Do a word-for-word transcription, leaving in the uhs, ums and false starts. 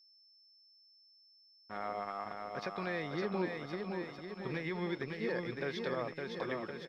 अच्छा तूने ये मूवी ये मूवी तुमने ये मूवी देखी है इंटरस्टेलर?